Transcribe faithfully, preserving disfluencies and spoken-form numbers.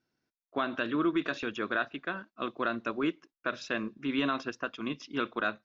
Quant a llur ubicació geogràfica, el quaranta-vuit per cent vivien als Estats Units i el quaranta